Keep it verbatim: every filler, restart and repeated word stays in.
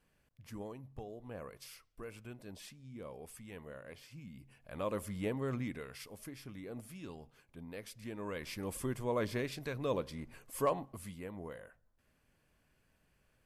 Join Paul Maritz, President and C E O of VMware, as he and other VMware leaders officially unveil the next generation of virtualization technology from VMware.